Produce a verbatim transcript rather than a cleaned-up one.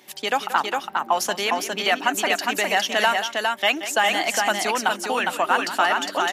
jedoch ab. Jedoch ab. Außerdem, Außerdem wie der Panzergetriebehersteller Renk seine Expansion nach Polen vorantreibt und